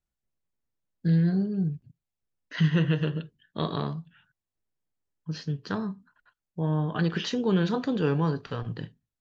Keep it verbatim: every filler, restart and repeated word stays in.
음, 어, 어. 어, 진짜? 와, 아니, 그 친구는 산 탄지 얼마나 됐다는데?